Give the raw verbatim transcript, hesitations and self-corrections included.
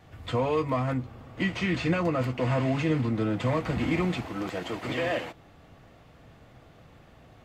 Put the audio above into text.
저 뭐 한 일주일 지나고 나서 또 하루 오시는 분들은 정확하게 일용직 근로자죠. 근데